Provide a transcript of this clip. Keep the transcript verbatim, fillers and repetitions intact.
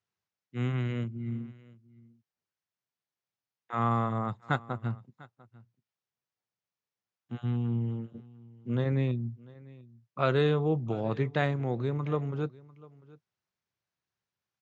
हुँ, हुँ, हुँ। हाँ। हुँ। नहीं, नहीं। अरे वो बहुत ही टाइम हो गई मतलब मुझे